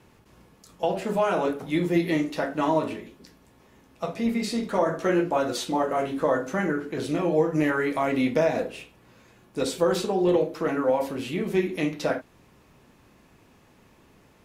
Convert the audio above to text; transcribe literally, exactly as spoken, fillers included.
Ultraviolet U V ink technology. A P V C card printed by the Smart I D card printer is no ordinary I D badge. This versatile little printer offers U V ink technology